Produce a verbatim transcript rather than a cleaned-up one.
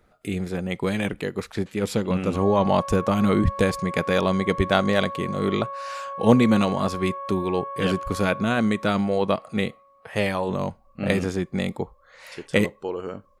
ihmisen niin kuin energia, koska sitten jossain kohtaa mm. sä huomaat, että ainoa yhteistä, mikä teillä on, mikä pitää mielenkiinnon yllä, on nimenomaan se vittuilu, ja sitten kun sä et näe mitään muuta, niin hell no, mm. ei se sitten niinku... Sitten se ei, loppuu lyhyen.